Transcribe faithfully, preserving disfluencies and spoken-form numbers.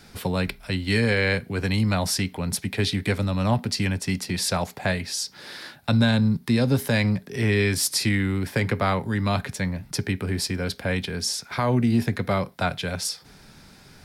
for like a year with an email sequence because you've given them an opportunity to self-pace. And then the other thing is to think about remarketing to people who see those pages. How do you think about that, Jess?